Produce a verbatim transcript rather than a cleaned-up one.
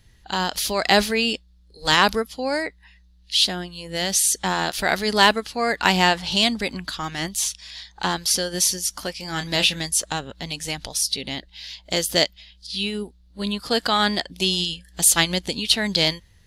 Uh, for every lab report, showing you this, uh, for every lab report I have handwritten comments. Um, so this is clicking on measurements of an example student, is that you, when you click on the assignment that you turned in,